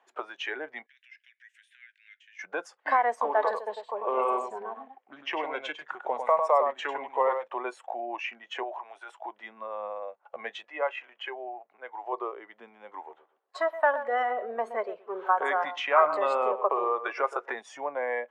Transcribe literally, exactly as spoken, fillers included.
unsprezece elevi din patru școli profesionale din acest județ. Care sunt aceste școli profesionale? Uh, Liceul Energetic Constanța, Liceul Nicolae Vitulescu și Liceul Hurmuzescu din uh, Megidia și Liceul Negru Vodă, evident din Negru Vodă. Ce fel de meserii învață electrician, acești copii? De joasă tensiune,